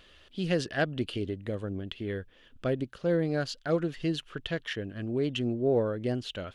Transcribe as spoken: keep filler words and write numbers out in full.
He has abdicated government here by declaring us out of his protection and waging war against us.